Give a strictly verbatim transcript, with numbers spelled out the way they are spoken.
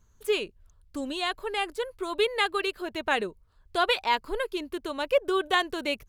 যে তুমি এখন একজন প্রবীণ নাগরিক হতে পারো, তবে এখনও কিন্তু তোমাকে দুর্দান্ত দেখতে।